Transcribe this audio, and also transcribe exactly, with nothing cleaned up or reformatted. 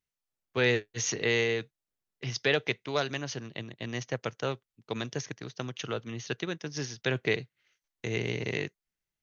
Pues eh, espero que tú, al menos en, en, en este apartado, comentas que te gusta mucho lo administrativo, entonces espero que eh,